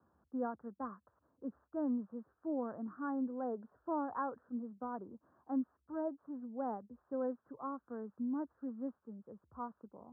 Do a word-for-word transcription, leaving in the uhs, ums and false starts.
The otter backs, extends his fore and hind legs far out from his body, and spreads his web so as to offer as much resistance as possible.